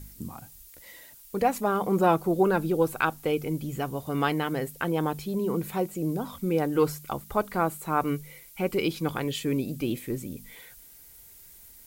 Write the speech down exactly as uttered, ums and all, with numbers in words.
mal. Und das war unser Coronavirus-Update in dieser Woche. Mein Name ist Anja Martini und falls Sie noch mehr Lust auf Podcasts haben, hätte ich noch eine schöne Idee für Sie.